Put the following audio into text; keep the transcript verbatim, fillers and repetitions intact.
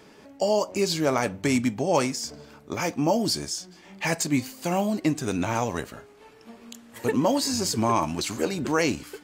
All Israelite baby boys, like Moses, had to be thrown into the Nile River. But Moses' mom was really brave.